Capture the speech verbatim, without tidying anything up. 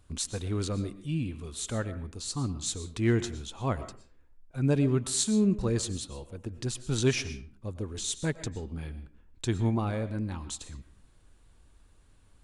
that he was on the eve of starting with the son so dear to his heart, and that he would soon place himself at the disposition of the respectable men to whom I had announced him.